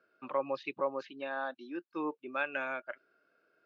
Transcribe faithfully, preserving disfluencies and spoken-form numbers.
promosi-promosinya di YouTube, di mana, kar